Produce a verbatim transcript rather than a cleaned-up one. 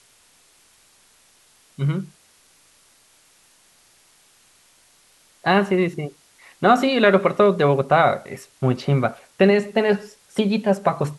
Ujú. Ah, sí, sí, sí. No, sí, el aeropuerto de Bogotá es muy chimba. Tenés, tenés sillitas para